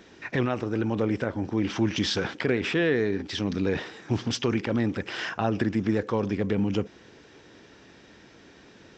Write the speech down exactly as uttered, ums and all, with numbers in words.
È un'altra delle modalità con cui il Fulcis cresce. Ci sono delle storicamente altri tipi di accordi che abbiamo già